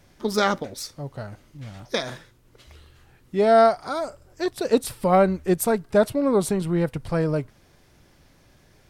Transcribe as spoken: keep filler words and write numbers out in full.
Apples, apples. Okay. Yeah. Yeah. Yeah. Uh, it's it's fun. It's like that's one of those things where you have to play like